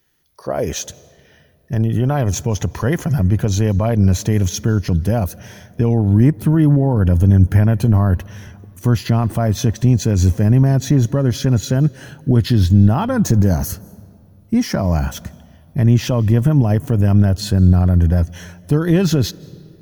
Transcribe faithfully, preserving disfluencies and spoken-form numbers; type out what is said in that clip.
Christ. And you're not even supposed to pray for them because they abide in a state of spiritual death. They will reap the reward of an impenitent heart. First John five sixteen says, if any man see his brother sin a sin which is not unto death, he shall ask, and he shall give him life for them that sin not unto death. There is a